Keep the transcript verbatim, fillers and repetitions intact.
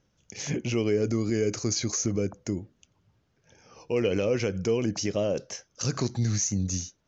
J'aurais adoré être sur ce bateau. Oh là là, j'adore les pirates. Raconte-nous, Cindy.